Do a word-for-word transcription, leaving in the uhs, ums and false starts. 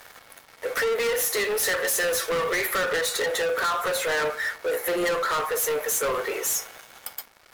The previous student services were refurbished into a conference room with video conferencing facilities.